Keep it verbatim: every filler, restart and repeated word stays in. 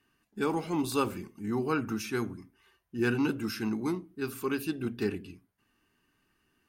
Iruḥ umẓabi, yuɣal-d ucawi, yerna-d ucenwi, iḍfer-it-id utergi.